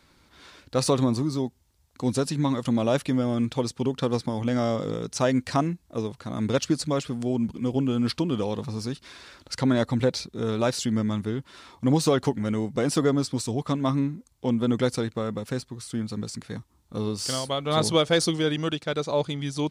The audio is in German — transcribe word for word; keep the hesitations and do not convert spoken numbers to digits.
Das sollte man sowieso grundsätzlich machen, öfter mal live gehen, wenn man ein tolles Produkt hat, was man auch länger äh, zeigen kann. Also kann ein Brettspiel zum Beispiel, wo eine Runde eine Stunde dauert oder was weiß ich. Das kann man ja komplett äh, live streamen, wenn man will. Und da musst du halt gucken, wenn du bei Instagram bist, musst du hochkant machen und wenn du gleichzeitig bei, bei Facebook streamst, am besten quer. Also genau, aber dann so. Hast du bei Facebook wieder die Möglichkeit, das auch irgendwie so